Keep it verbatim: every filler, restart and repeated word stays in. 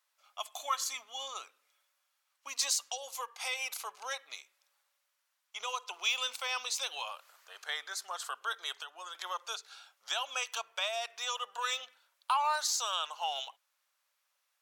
Of course he would. We just overpaid for Britney. You know what the Whelan families think? Well, they paid this much for Britney. If they're willing to give up this, they'll make a bad deal to bring our son home.